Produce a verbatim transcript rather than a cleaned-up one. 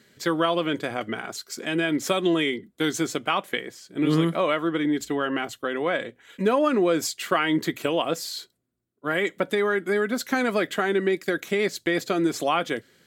It's irrelevant to have masks. And then suddenly there's this about face. And it was mm-hmm. like, oh, everybody needs to wear a mask right away. No one was trying to kill us, right? But they were they were just kind of like trying to make their case based on this logic.